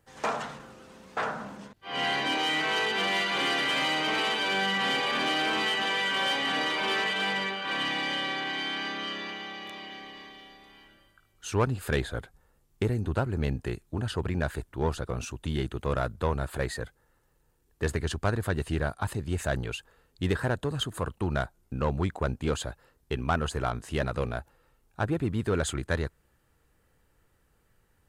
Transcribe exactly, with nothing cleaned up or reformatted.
Swanee Fraser era indudablemente una sobrina afectuosa con su tía y tutora Donna Fraser. Desde que su padre falleciera hace diez años y dejara toda su fortuna, no muy cuantiosa, en manos de la anciana Donna, había vivido en la solitaria